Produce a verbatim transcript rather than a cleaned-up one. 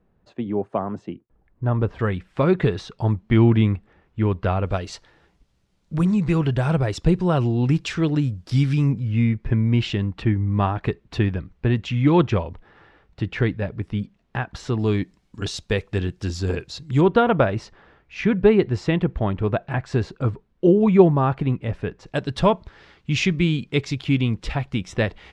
for your pharmacy. Number three, focus on building your database. When you build a database, people are literally giving you permission to market to them, but it's your job to treat that with the absolute respect that it deserves. Your database should be at the center point or the axis of all your marketing efforts. At the top, you should be executing tactics that